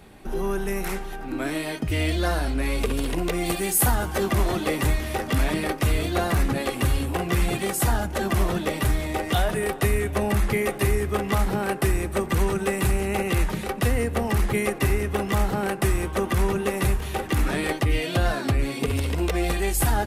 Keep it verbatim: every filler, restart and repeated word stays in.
भोले मैं अकेला नहीं हूँ, मेरे साथ भोले हैं। मैं अकेला नहीं हूँ, मेरे साथ भोले हैं। अरे देवों के देव महादेव भोले हैं, देवों के देव महादेव भोले हैं। मैं अकेला नहीं हूँ, मेरे साथ